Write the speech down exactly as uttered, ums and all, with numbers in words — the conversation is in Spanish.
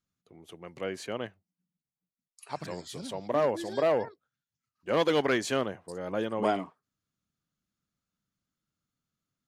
Suben predicciones. Ah, son, son, son bravos, son bravos. Yo no tengo predicciones, porque de verdad yo no bueno. veo.